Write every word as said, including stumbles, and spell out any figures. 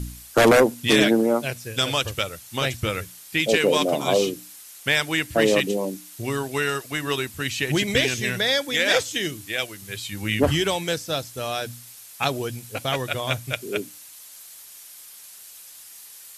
Hello? Can yeah, you hear me now? That's it. No, that's much perfect. better. Much Thanks, better. D J, okay, welcome no, to the show. Man, we appreciate you. We're we're we really appreciate we you being here. We miss you, man. We yeah. miss you. Yeah, we miss you. We You don't miss us, though. I I wouldn't if I were gone.